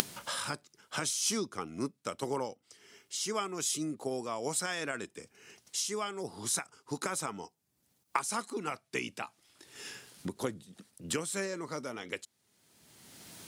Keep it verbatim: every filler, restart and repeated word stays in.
はちしゅうかん縫ったところ、シワの進行が抑えられて、シワの深さも浅くなっていた。これ女性の方なんか